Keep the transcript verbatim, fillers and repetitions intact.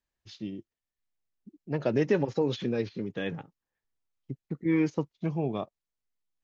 し、なんか寝ても損しないしみたいな。結局、そっちの方が